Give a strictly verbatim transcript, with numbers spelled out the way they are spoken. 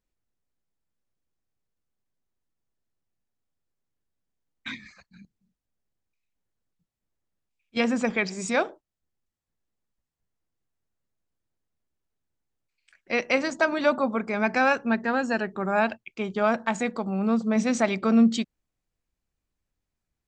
¿Y haces ejercicio? E- Eso está muy loco porque me acaba- me acabas de recordar que yo hace como unos meses salí con un chico